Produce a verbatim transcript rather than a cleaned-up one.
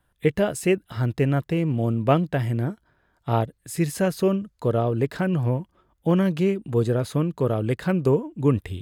ᱮᱴᱟᱜ ᱥᱮᱫ ᱦᱟᱱᱛᱮ ᱱᱟᱛᱮ ᱢᱚᱱ ᱵᱟᱝ ᱛᱟᱦᱮᱱᱟ ᱟᱨ ᱥᱤᱨᱥᱟᱥᱚᱱ ᱠᱚᱨᱟᱣ ᱞᱮᱠᱷᱟᱱ ᱦᱚᱸ ᱚᱱᱟ ᱜᱮ ᱵᱚᱡᱨᱟᱥᱚᱱ ᱠᱚᱨᱟᱣ ᱞᱮᱠᱷᱟᱱ ᱫᱚ ᱜᱩᱱᱴᱷᱤ